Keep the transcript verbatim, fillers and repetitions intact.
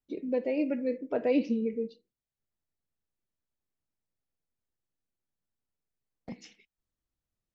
बताइए, बट मेरे को पता ही नहीं है कुछ। अच्छा।